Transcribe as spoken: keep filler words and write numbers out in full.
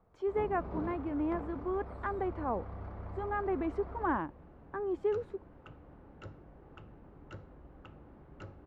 थि जायगाखौ नागिरनाया जोबोद आन्दायथाव जों आन्दायबायसो खोमा आं एसे उसु